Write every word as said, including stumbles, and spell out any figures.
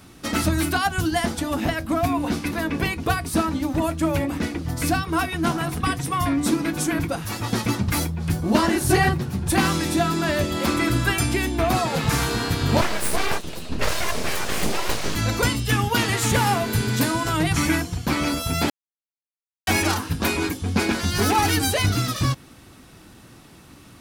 So you start to let your hair grow, spend big bucks on your wardrobe. Somehow you know there's much more to the trip. What is it? Tell me, tell me, if you think you know. What is it? The Christian Willie Show, tune on hip trip. What is it?